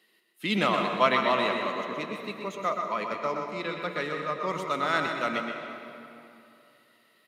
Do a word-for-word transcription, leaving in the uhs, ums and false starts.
finaali pari valjakkoa, koska tietysti koska aikataulu kiireellä takia joudutaan torstaina äänittämään, niin